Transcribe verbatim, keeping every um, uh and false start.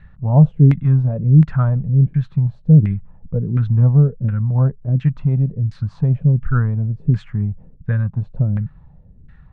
Wall Street is at any time an interesting study, but it was never at a more agitated and sensational period of its history than at this time.